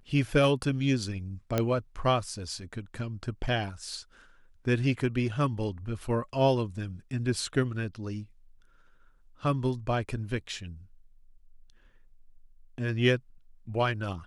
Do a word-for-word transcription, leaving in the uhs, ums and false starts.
He fell to musing by what process it could come to pass that he could be humbled before all of them indiscriminately, humbled by conviction. And yet, why not?